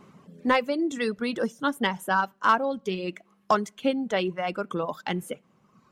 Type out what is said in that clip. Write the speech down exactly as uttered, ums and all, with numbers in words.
Na i fynd rhywbryd wythnos nesaf ar ôl deg ond cyn deuddeg o'r gloch yn sicr.